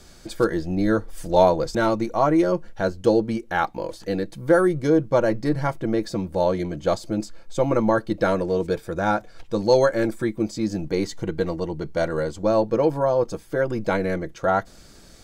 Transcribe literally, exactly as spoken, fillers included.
transfer is near flawless. Now the audio has Dolby Atmos and it's very good, but I did have to make some volume adjustments, so I'm going to mark it down a little bit for that. The lower end frequencies and bass could have been a little bit better as well, but overall it's a fairly dynamic track.